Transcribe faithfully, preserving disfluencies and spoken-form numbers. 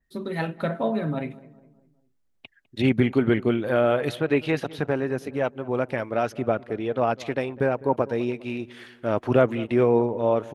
तो कोई हेल्प कर पाओगे हमारी? जी बिल्कुल बिल्कुल। अ, इसमें देखिए, सबसे पहले जैसे कि आपने बोला कैमरास की बात करी है, तो आज के टाइम पे आपको पता ही है कि अ, पूरा वीडियो और